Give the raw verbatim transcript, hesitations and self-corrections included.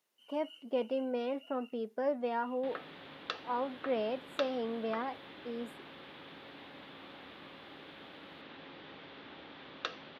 Kept getting mail from people where who outraged, saying where is